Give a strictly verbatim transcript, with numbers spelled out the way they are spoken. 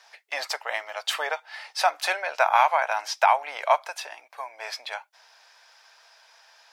Instagram eller Twitter, samt tilmeld dig Arbejderens daglige opdatering på Messenger.